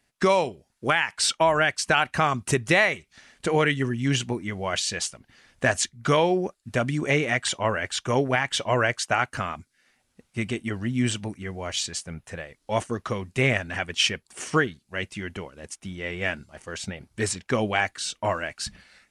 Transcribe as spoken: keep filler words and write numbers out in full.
Go wax R X dot com today to order your reusable ear wash system. That's Go, W A X R X, go wax R X dot com. You get your reusable ear wash system today. Offer code Dan to have it shipped free right to your door. That's D A N, my first name. Visit Go Wax R X